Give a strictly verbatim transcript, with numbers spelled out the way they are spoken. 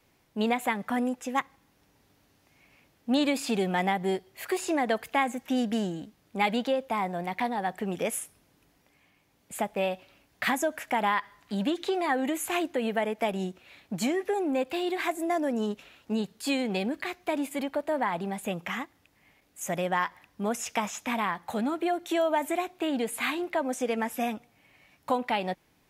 皆さんこんにちは。見る知る学ぶ福島ドクターズ ティービー ナビゲーターの中川久美です。さて、家族からいびきがうるさいと言われたり、十分寝ているはずなのに日中眠かったりすることはありませんか？それはもしかしたらこの病気を患っているサインかもしれません。今回の